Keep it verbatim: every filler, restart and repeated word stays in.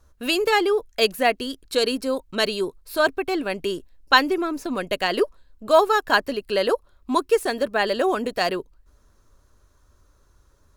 Vindaloo, xacuti, chorizo మరియు సోర్పోటెల్ వంటి పంది మాంసం వంటకాలు గోవా కాథలిక్కులలో ముఖ్య సందర్భాలలో వండుతారు.